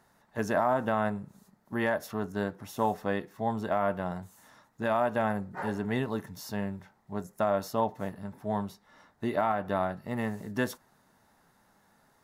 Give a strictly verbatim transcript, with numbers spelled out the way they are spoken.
As the iodine reacts with the persulfate, forms the iodine. The iodine is immediately consumed with thiosulfate and forms the iodide. And in addition,